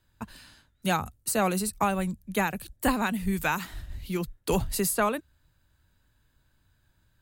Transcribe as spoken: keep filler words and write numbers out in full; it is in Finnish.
Ja se oli siis aivan järkyttävän hyvä juttu. Siis se oli